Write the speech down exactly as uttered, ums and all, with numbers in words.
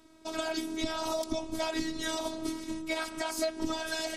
Limpiado con cariño, que hasta se muere.